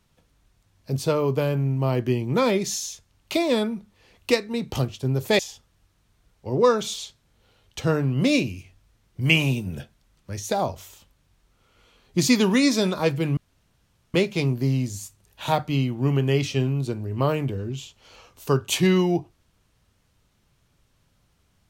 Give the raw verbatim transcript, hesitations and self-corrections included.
And so then my being nice can get me punched in the face. Or worse, turn me mean myself. You see, the reason I've been making these happy ruminations and reminders for two